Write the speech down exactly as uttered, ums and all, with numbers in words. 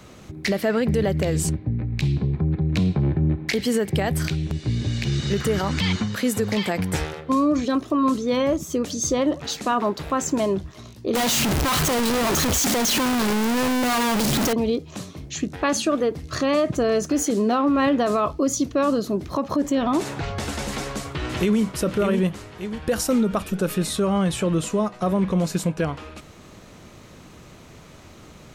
La fabrique de la thèse. Épisode quatre. Le terrain. Prise de contact. Bon, je viens de prendre mon billet, c'est officiel, je pars dans trois semaines. Et là, je suis partagée entre excitation et une énorme envie de tout annuler. Je suis pas sûre d'être prête. Est-ce que c'est normal d'avoir aussi peur de son propre terrain ? Et oui, ça peut et arriver. Oui. Et oui. Personne ne part tout à fait serein et sûr de soi avant de commencer son terrain.